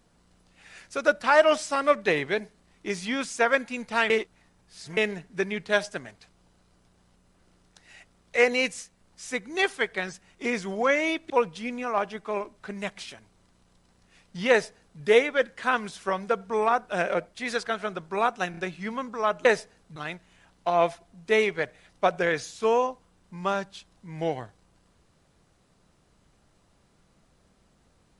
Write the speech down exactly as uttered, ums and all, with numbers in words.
So the title Son of David is used seventeen times in the New Testament. And its significance is way beyond genealogical connection. Yes, David comes from the blood, uh, Jesus comes from the bloodline, the human bloodline of David. But there is so much more.